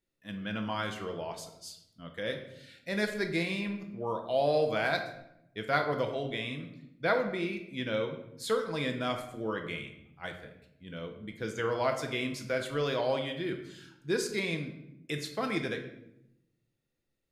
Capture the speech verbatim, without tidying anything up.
and minimize your losses, okay? And if the game were all that, if that were the whole game, that would be, you know, certainly enough for a game, I think, you know, because there are lots of games that that's really all you do. This game, it's funny that it